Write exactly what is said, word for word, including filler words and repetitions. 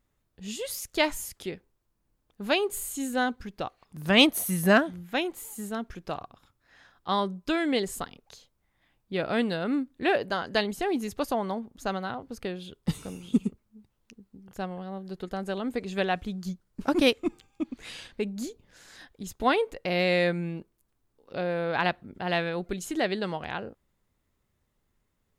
Jusqu'à ce que, vingt-six ans plus tard... vingt-six ans? vingt-six ans plus tard, en deux mille cinq, il y a un homme... Là, dans, dans l'émission, ils disent pas son nom. Ça m'énerve, parce que je... Comme je ça m'énerve de tout le temps dire l'homme, fait que je vais l'appeler Guy. OK. Fait que Guy, il se pointe euh, euh, à la, à la, au policier de la Ville de Montréal.